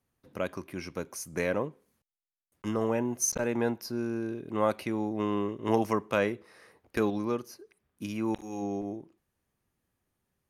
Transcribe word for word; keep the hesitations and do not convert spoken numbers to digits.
para aquilo que os Bucks deram, não é necessariamente. Não há aqui um, um overpay pelo Lillard e o.